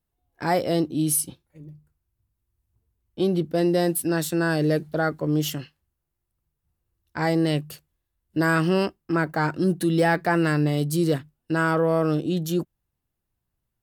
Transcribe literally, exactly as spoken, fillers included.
I N E C Independent National Electoral Commission I N E C na-ahụ maka ntụliaka na Naịjirịa na-arụ ọrụ iji